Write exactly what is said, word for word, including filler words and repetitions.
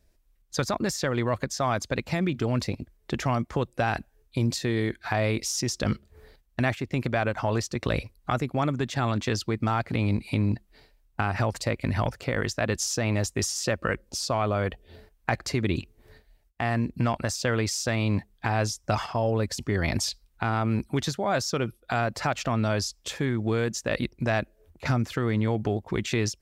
So it's not necessarily rocket science, but it can be daunting to try and put that into a system and actually think about it holistically. I think one of the challenges with marketing in, in uh, health tech and healthcare is that it's seen as this separate, siloed activity and not necessarily seen as the whole experience, um, which is why I sort of uh, touched on those two words that that come through in your book, which is